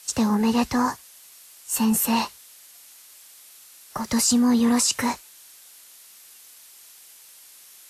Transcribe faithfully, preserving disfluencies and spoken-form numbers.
しておめでとう、先生。今年もよろしく。